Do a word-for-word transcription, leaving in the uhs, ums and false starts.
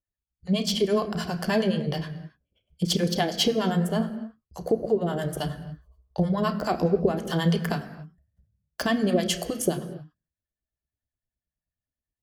n'ekiro aha kalenda ekiro kya kibanza okukubanza omwaka obu gwatandika kandi nibakikuza